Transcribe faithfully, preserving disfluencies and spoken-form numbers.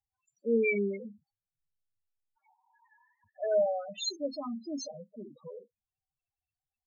嗯，呃，世界上最小的骨头